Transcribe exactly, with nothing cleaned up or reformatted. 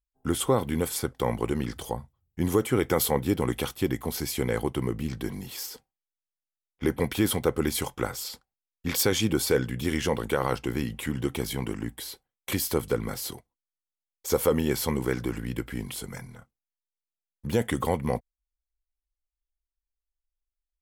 Le soir du neuf septembre deux mille trois, une voiture est incendiée dans le quartier des concessionnaires automobiles de Nice. Les pompiers sont appelés sur place. Il s'agit de celle du dirigeant d'un garage de véhicules d'occasion de luxe, Christophe Dalmasso. Sa famille est sans nouvelles de lui depuis une semaine. Bien que grandement